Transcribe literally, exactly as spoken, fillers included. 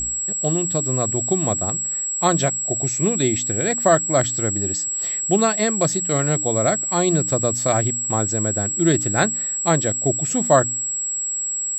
onun tadına dokunmadan ancak kokusunu değiştirerek farklılaştırabiliriz. Buna en basit örnek olarak aynı tada sahip malzemeden üretilen ancak kokusu farklı